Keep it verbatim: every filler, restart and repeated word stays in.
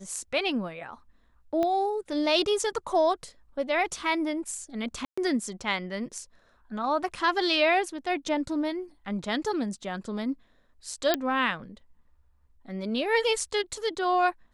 the spinning wheel. All the ladies of the court, with their attendants and attendants' attendants, and all the cavaliers with their gentlemen and gentlemen's gentlemen, stood round. And the nearer they stood to the door,